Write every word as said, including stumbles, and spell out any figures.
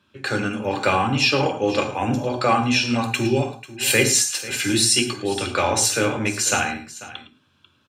können organischer oder anorganischer Natur, fest, flüssig oder gasförmig sein.